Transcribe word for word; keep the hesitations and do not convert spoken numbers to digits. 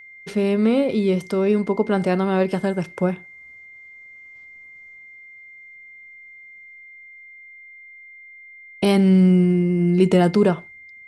F M y estoy un poco planteándome a ver qué hacer después. En literatura.